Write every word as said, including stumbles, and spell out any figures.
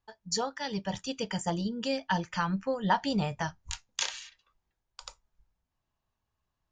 Gioca le partite casalinghe al campo La Pineta.